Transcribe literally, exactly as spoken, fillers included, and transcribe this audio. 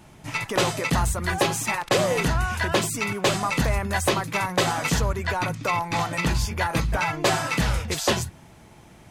Que lo que pasa means what's happening. If you see me with my fam, that's my ganga. If shorty got a thong on and me, she got a tanga. If she's